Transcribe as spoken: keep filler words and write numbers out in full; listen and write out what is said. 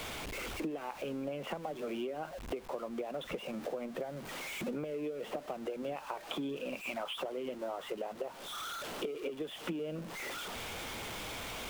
La inmensa mayoría de colombianos que se encuentran en medio de esta pandemia aquí en Australia y en Nueva Zelanda, eh, ellos piden